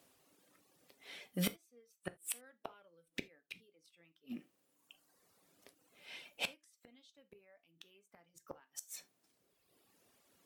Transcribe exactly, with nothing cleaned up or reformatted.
This is the third bottle of beer Pete is drinking. Hicks finished a beer and gazed at his glass.